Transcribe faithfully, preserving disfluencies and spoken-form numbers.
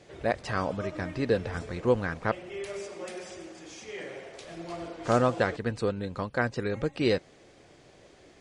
และชาวอเมริกันที่เดินทางไปร่วมงานครับเพราะนอกจากจะเป็นส่วนหนึ่งของการเฉลิมพระเกียรติ